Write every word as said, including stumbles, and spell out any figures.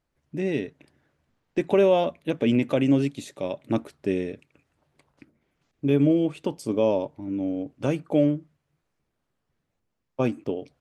で、で、これはやっぱ稲刈りの時期しかなくて、で、もう一つが、あの、大根バイト。